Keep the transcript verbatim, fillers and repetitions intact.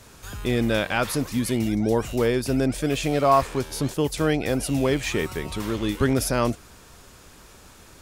in uh, Absinthe using the morph waves, and then finishing it off with some filtering and some wave shaping to really bring the sound